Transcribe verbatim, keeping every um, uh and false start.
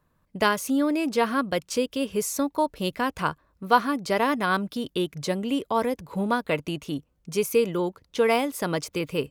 दासियों ने जहाँ बच्चे के हिस्सों को फेंका था वहाँ जरा नाम की एक जंगली औरत घूमा करती थी जिसे लोग चुड़ैल समझते थे।